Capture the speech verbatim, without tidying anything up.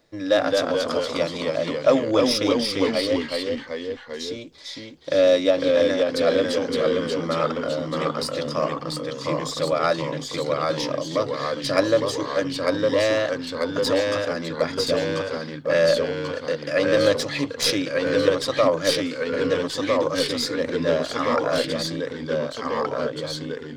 لا أتوقف يعني, يعني أول شيء في حياتي آه يعني أنا تعلمت تعلمت مع مع أصدقاء أصدقاء في مستوى عالي من الفكر إن شاء الله. تعلمت أن لا أتوقف عن البحث. آه عندما تحب شيء، عندما تضع هدف، عندما تريد أن تصل إلى يعني